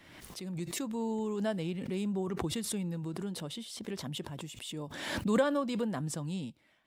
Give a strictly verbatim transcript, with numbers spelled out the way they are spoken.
지금 유튜브나 레인보우를 보실 수 있는 분들은 저 씨씨티비를 잠시 봐주십시오. 노란 옷 입은 남성이